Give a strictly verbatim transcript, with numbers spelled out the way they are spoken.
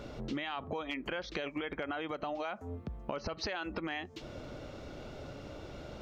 मैं आपको interest calculate करना भी बताऊंगा और सबसे अंत में